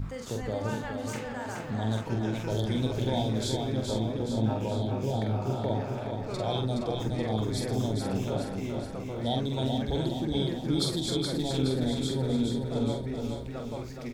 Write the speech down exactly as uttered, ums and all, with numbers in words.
మనకు బలహీనతలో ఆయన శక్తిని కలిగిన సమాధానంలో ఆయన కృప చాలినంత కృప మనం ఇస్తున్నాం కనుక దాన్ని మనం పొందుకుని క్రీస్తు చేస్తున్నాం.